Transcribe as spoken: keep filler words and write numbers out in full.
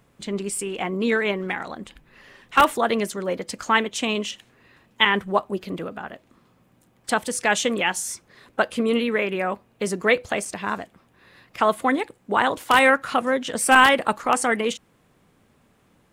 Washington, D C, and near in Maryland, how flooding is related to climate change, and what we can do about it. Tough discussion, yes, but community radio is a great place to have it. California wildfire coverage aside, across our nation,